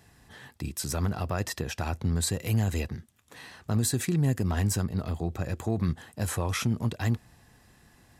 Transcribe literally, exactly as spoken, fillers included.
Die Zusammenarbeit der Staaten müsse enger werden. Man müsse vielmehr gemeinsam in Europa erproben, erforschen und ein